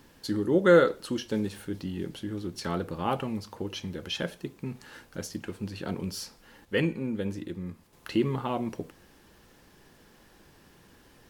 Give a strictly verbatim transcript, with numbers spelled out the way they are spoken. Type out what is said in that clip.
Psychologe, zuständig für die psychosoziale Beratung, das Coaching der Beschäftigten. Das heißt, die dürfen sich an uns wenden, wenn sie eben Themen haben,